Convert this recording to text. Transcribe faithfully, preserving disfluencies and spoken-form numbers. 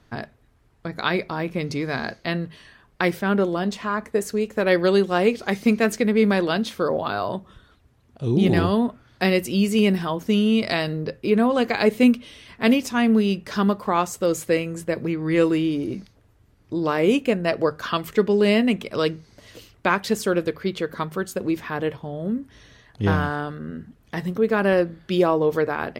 Like I, I can do that. And I found a lunch hack this week that I really liked. I think that's going to be my lunch for a while. Ooh. You know, and it's easy and healthy. And, you know, like I think anytime we come across those things that we really like and that we're comfortable in, like back to sort of the creature comforts that we've had at home. Yeah. Um, I think we got to be all over that